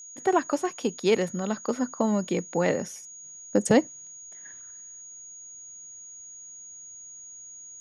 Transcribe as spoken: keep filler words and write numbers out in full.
Estas las cosas que quieres, no las cosas como que puedes. ¿Cachai?